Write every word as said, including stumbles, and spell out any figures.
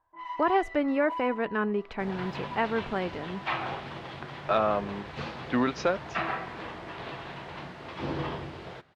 What has been your favorite non-league tournament you ever played in? Um, Dual Set.